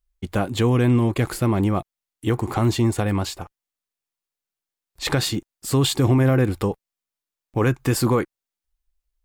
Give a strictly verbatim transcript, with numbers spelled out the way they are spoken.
いた常連のお客様にはよく感心されました。しかし、そうして褒められると、俺ってすごい。